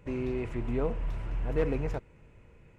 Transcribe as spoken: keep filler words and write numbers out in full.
di video. Ada linknya